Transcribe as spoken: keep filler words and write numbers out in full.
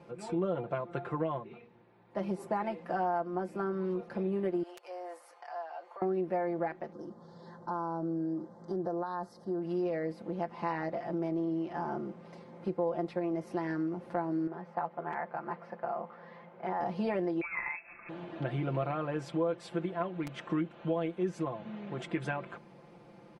Let's learn about the Quran. The Hispanic uh, Muslim community is uh, growing very rapidly. Um, in the last few years, we have had uh, many um, people entering Islam from uh, South America, Mexico, uh, here in the U S. Nahila Morales works for the outreach group Why Islam, which gives out